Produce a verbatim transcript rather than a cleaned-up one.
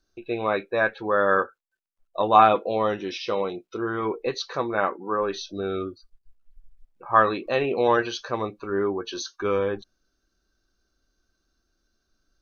anything like that to where a lot of orange is showing through. It's coming out really smooth. Hardly any orange is coming through, which is good.